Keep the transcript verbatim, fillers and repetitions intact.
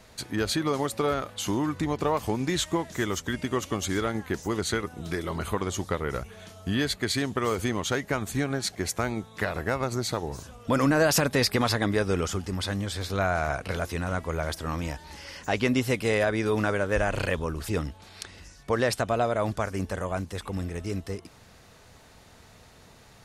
Y así lo demuestra su último trabajo, un disco que los críticos consideran que puede ser de lo mejor de su carrera. Y es que siempre lo decimos, hay canciones que están cargadas de sabor. Bueno, una de las artes que más ha cambiado en los últimos años es la relacionada con la gastronomía. Hay quien dice que ha habido una verdadera revolución. Ponle a esta palabra un par de interrogantes como ingrediente